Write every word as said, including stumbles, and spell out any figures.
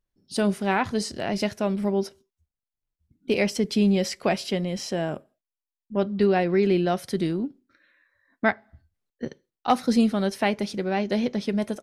zo'n vraag. Dus hij zegt dan bijvoorbeeld, de eerste genius question is, uh, what do I really love to do? Maar uh, afgezien van het feit dat je erbij dat je met het